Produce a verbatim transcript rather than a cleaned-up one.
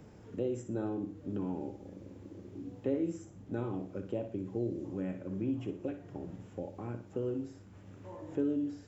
There is now no there is now a gaping hole where a major platform for art films films